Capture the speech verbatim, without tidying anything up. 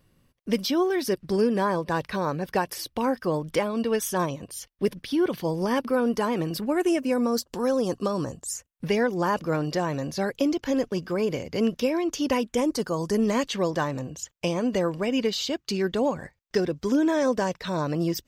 The jewelers at Blue Nile dot com have got sparkle down to a science with beautiful lab-grown diamonds worthy of your most brilliant moments. Their lab-grown diamonds are independently graded and guaranteed identical to natural diamonds, and they're ready to ship to your door. Go to Blue Nile dot com and use